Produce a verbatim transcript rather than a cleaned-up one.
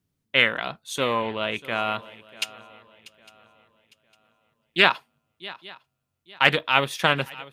era. So, like, uh yeah. I d I was trying to th